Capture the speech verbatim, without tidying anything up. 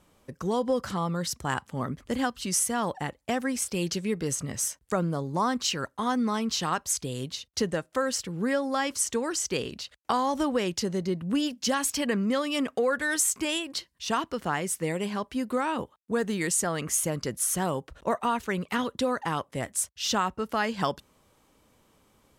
A global commerce platform that helps you sell at every stage of your business. From the launch your online shop stage to the first real-life store stage, all the way to the did we just hit a million orders stage? Shopify's there to help you grow. Whether you're selling scented soap or offering outdoor outfits, Shopify helps.